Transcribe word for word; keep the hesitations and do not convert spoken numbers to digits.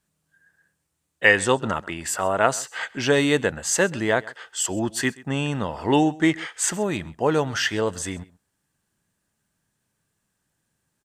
Ezop napísal raz, že jeden sedliak, súcitný, no hlúpy, svojim poľom šiel v zimu.